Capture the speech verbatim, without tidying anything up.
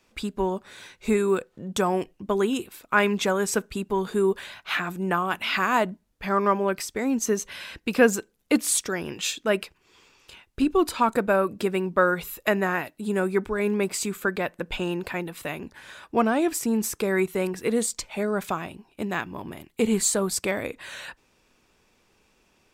people who don't believe. I'm jealous of people who have not had paranormal experiences because it's strange. Like, people talk about giving birth and that, you know, your brain makes you forget the pain kind of thing. When I have seen scary things, it is terrifying in that moment. It is so scary.